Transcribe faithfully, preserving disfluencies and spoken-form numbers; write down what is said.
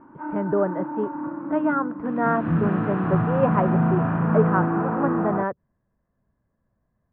ꯁꯦꯟꯗꯣꯟ ꯑꯁꯤ ꯀꯌꯥꯝ ꯊꯨꯅ ꯇꯨꯡꯁꯤꯟꯕꯒꯦ ꯍꯥꯏꯕꯁꯤ ꯑꯩꯍꯥꯛ ꯉꯛꯃꯟꯗꯅ